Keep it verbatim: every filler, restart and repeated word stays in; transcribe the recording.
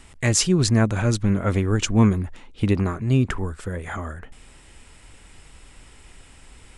As he was now the husband of a rich woman, he did not need to work very hard.